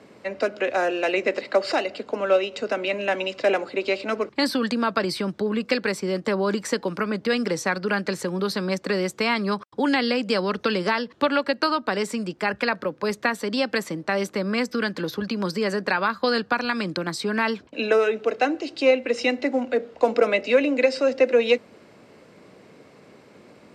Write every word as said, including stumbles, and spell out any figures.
La ley de tres causales, que es como lo ha dicho también la ministra de la Mujer y Equidad de Género. En su última aparición pública, el presidente Boric se comprometió a ingresar durante el segundo semestre de este año una ley de aborto legal, por lo que todo parece indicar que la propuesta sería presentada este mes durante los últimos días de trabajo del Parlamento Nacional. Lo importante es que el presidente comprometió el ingreso de este proyecto